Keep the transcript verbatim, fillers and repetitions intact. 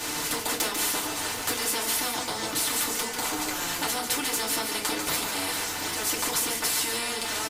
Pour les enfants, avant tout les enfants de l'école primaire, c'est cours sexuels.